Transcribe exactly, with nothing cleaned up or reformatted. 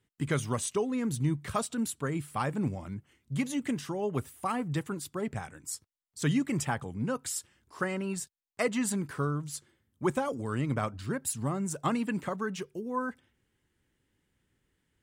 Because Rust-Oleum's new Custom Spray five in one gives you control with five different spray patterns, so you can tackle nooks, crannies, edges, and curves without worrying about drips, runs, uneven coverage, or